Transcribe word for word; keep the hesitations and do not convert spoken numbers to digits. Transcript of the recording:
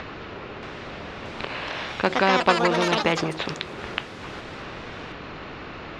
Какая погода на пятницу?